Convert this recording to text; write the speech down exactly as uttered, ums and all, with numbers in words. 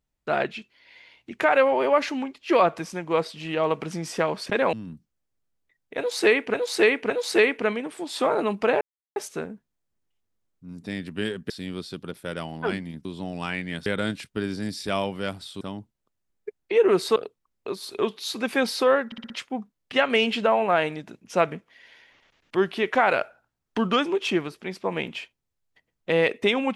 verdade. E, cara, eu, eu acho muito idiota esse negócio de aula presencial, sério. Hum. Eu não sei, pra, eu não sei, pra, eu não sei, pra mim não funciona, não presta. Entende? Bem, sim, você prefere a online? Os online, é perante presencial versus. Então, Piro, eu sou, eu sou, eu sou defensor, tipo, piamente da online, sabe? Porque, cara, por dois motivos, principalmente. É, tem um